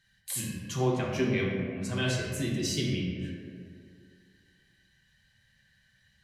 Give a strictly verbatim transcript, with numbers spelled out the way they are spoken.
纸戳奖券给我们，我们上面要写自己的姓名。